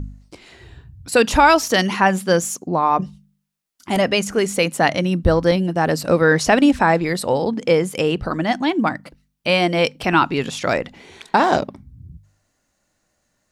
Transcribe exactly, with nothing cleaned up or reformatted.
So Charleston has this law, and it basically states that any building that is over seventy-five years old is a permanent landmark, and it cannot be destroyed. Oh.